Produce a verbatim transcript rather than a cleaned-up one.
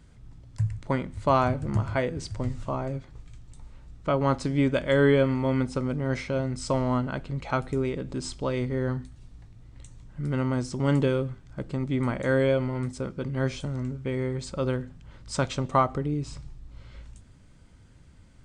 zero point five and my height is zero point five. If I want to view the area, moments of inertia, and so on, I can calculate a display here. I minimize the window. I can view my area, moments of inertia, and the various other section properties.